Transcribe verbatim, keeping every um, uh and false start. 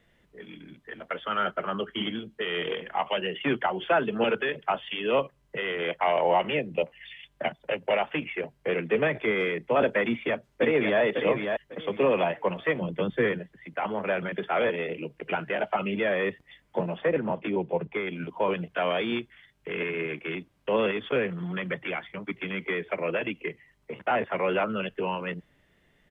el, la persona de Fernando Gil eh, ha fallecido, causal de muerte ha sido eh, ahogamiento por asfixia, pero el tema es que toda la pericia previa a eso previa, nosotros la desconocemos, entonces necesitamos realmente saber. Eh, lo que plantea la familia es conocer el motivo por qué el joven estaba ahí, eh, que todo eso es una investigación que tiene que desarrollar y que está desarrollando en este momento.